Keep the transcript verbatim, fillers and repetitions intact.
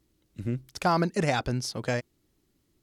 Mm-hmm. It's common. It happens, okay?